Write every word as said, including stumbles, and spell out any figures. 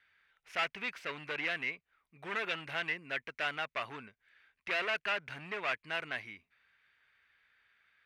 सात्विक सौंदर्याने गुणगंधाने नटताना पाहून त्याला का धन्य वाटणार नाही.